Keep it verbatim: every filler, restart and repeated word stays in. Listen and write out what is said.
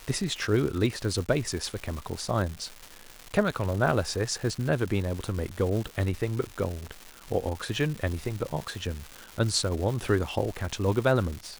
This is true at least as a basis for chemical science. Chemical analysis has never been able to make gold anything but gold, or oxygen anything but oxygen, and so on through the whole catalogue of elements.